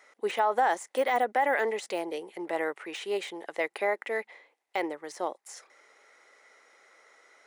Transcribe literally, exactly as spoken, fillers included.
We shall thus get at a better understanding and better appreciation of their character and their results.